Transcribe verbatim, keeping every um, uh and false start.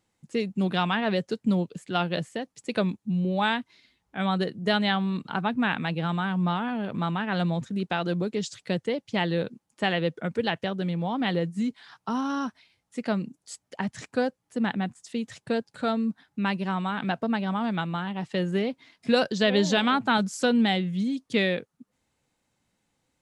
tu sais, nos grands-mères avaient toutes nos, leurs recettes. Puis, tu sais, comme moi, un moment de, dernière, avant que ma, ma grand-mère meure, ma mère, elle a montré des paires de bas que je tricotais. Puis, elle, a, elle avait un peu de la perte de mémoire, mais elle a dit « Ah, tu sais, comme, tu, elle tricote, tu sais, ma, ma petite fille tricote comme ma grand-mère. Mais pas ma grand-mère, mais ma mère, elle faisait. » Puis là, j'avais oh. jamais entendu ça de ma vie que